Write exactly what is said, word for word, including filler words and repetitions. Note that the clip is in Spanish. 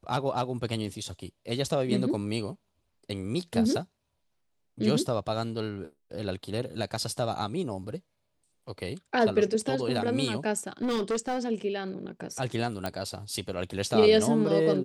hago, hago un pequeño inciso aquí. Ella estaba viviendo uh-huh. conmigo en mi casa. Uh-huh. Yo uh-huh. estaba pagando el, el alquiler. La casa estaba a mi nombre. Ok. Ah, o sea, pero los, tú estabas comprando una casa. No, tú estabas alquilando una casa. Alquilando una casa, sí, pero el alquiler estaba y a mi nombre.